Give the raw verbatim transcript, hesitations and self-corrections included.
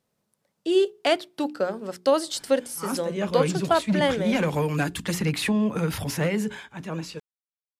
И ето тук, в този четвърти сезон, ah, точно това племе... Alors, on a toute la sélection euh, française, internationale.